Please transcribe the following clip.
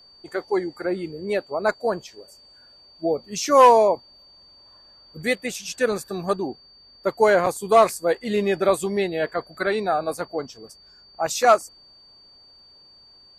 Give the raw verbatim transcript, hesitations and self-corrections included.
никакой Украины нету, она кончилась. Вот. Еще в две тысячи четырнадцатом году такое государство или недоразумение, как Украина, она закончилась. А сейчас